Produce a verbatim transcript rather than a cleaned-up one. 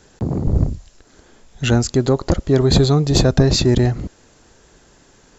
женский доктор первый сезон десятая серия